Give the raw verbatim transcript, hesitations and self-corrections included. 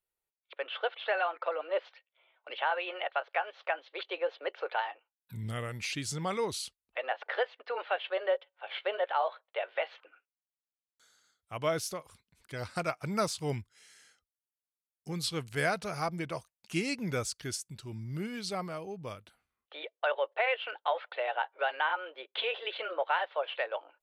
Ich bin Schriftsteller und Kolumnist und ich habe Ihnen etwas ganz, ganz Wichtiges mitzuteilen. Na, dann schießen Sie mal los. Wenn das Christentum verschwindet, verschwindet auch der Westen. Aber ist doch gerade andersrum. Unsere Werte haben wir doch gegen das Christentum mühsam erobert. Die europäischen Aufklärer übernahmen die kirchlichen Moralvorstellungen